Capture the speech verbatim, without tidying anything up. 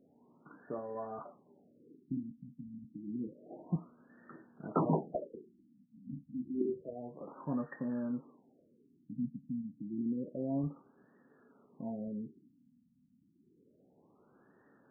So, uh, I do have a ton of cans around. Um,